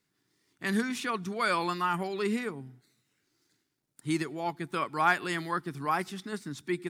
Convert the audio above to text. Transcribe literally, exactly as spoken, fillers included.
And who shall dwell in thy holy hill? He that walketh uprightly and worketh righteousness and speaketh